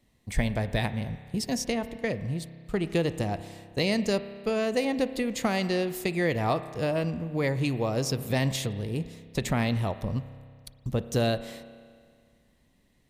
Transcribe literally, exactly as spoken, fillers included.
trained by Batman. He's going to stay off the grid. He's pretty good at that. They end up, uh, they end up do trying to figure it out uh, where he was eventually to try and help him. But uh,